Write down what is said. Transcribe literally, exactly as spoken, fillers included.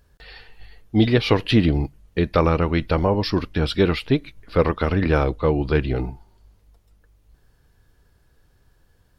Mila zortziehun eta laurogeita hamabost urteaz geroztik ferrokarrila daukagu Derion.